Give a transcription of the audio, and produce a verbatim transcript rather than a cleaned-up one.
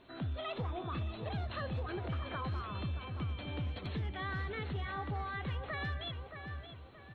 你来管我嘛？你让他做那个大道嘛？